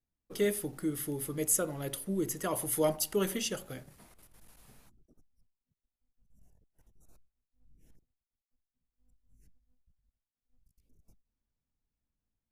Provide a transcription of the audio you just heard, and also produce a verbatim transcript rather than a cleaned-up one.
Ok, faut que, faut, faut mettre ça dans la troue, et cetera. Faut, faut un petit peu réfléchir quand même.